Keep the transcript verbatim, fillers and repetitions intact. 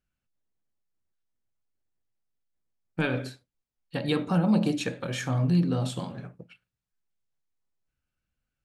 Evet. Ya yapar ama geç yapar. Şu an değil, daha sonra yapar.